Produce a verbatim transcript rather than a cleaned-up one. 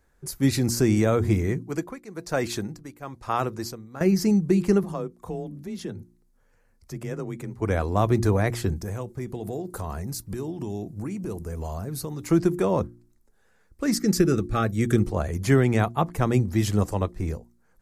It's Vision C E O here with a quick invitation to become part of this amazing beacon of hope called Vision. Together we can put our love into action to help people of all kinds build or rebuild their lives on the truth of God. Please consider the part you can play during our upcoming Vision-a-thon appeal.